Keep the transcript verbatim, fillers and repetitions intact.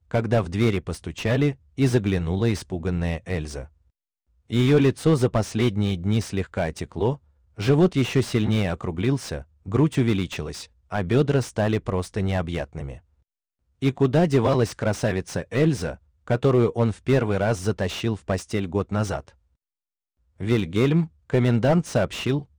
когда в двери постучали, и заглянула испуганная Эльза. Ее лицо за последние дни слегка отекло, живот еще сильнее округлился, грудь увеличилась, а бедра стали просто необъятными. И куда девалась красавица Эльза, которую он в первый раз затащил в постель год назад? Вильгельм, комендант сообщил,